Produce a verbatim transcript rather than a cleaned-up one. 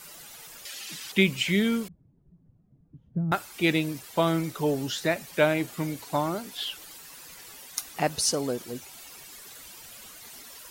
Did you start getting phone calls that day from clients? Absolutely.